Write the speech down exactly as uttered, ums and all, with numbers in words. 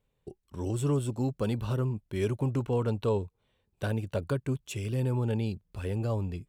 రోజురోజుకు పనిభారం పేరుకుంటూ పోవడంతో దానికి తగ్గట్టు చేయలేనేమోనని భయంగా ఉంది.